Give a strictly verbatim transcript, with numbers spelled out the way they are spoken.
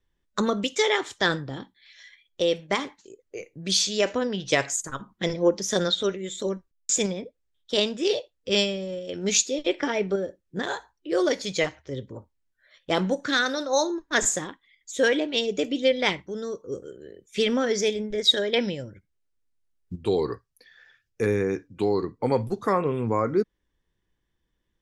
Ama bir taraftan da e, ben e, bir şey yapamayacaksam, hani orada sana soruyu sordum, senin kendi e, müşteri kaybına yol açacaktır bu. Yani bu kanun olmasa söylemeye de bilirler. Bunu e, firma özelinde söylemiyorum. Doğru. Ee, doğru. Ama bu kanunun varlığı